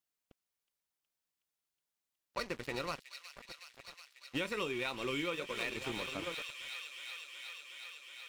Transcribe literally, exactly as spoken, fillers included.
Cuénteme, señor Bar. Ya se lo digo, lo vivo yo con él, soy mortal.